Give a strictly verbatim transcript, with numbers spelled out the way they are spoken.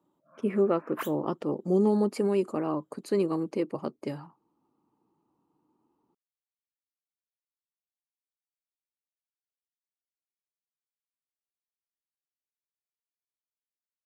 寄付額と、あと物持ちもいいから、靴にガムテープ貼ってや